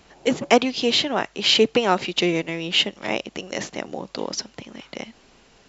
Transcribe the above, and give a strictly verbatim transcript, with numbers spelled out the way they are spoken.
It's education what? It's shaping our future generation, right? I think that's their motto or something like that.